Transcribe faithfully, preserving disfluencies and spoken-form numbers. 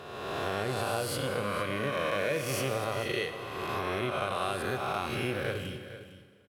ایسی کمپنی نے ایسی تیر پرواز تعمیر کر دی